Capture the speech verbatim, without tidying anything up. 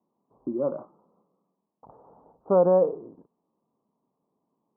gör det. För